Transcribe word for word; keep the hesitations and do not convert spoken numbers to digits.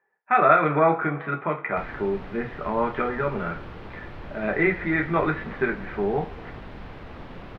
Hello and welcome to the podcast called This Are Jolly Domino. Uh, if you've not listened to it before,